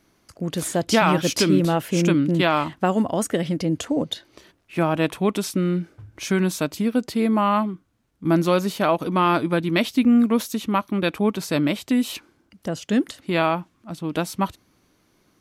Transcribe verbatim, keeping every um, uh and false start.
Gutes Satire-Thema ja, finden. Stimmt, ja. Warum ausgerechnet den Tod? Ja, der Tod ist ein schönes Satire-Thema. Man soll sich ja auch immer über die Mächtigen lustig machen. Der Tod ist sehr mächtig. Das stimmt. Ja, also das macht